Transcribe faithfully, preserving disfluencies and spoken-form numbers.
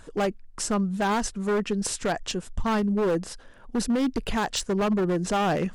like some vast virgin stretch of pine woods, was made to catch the lumberman's eye.